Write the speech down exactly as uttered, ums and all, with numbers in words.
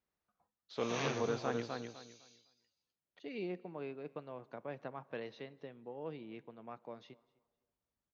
Son los Son los mejores mejores años. años. Sí, es como que es cuando capaz está más presente en vos y es cuando más consciente.